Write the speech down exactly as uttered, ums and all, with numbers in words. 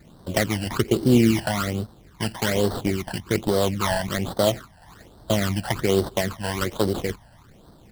I can just hit the E on requires to configure RAM and stuff, and because they're responsible like for the chip.